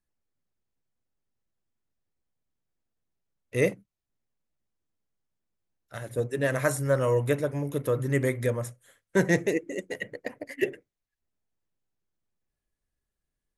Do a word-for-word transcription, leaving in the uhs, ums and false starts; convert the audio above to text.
ايه؟ هتوديني؟ انا حاسس ان انا لو جيت لك ممكن توديني بيجا مثلا.